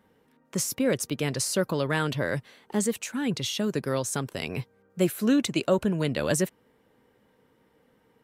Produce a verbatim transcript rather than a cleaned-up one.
The spirits began to circle around her, as if trying to show the girl something. They flew to the open window as if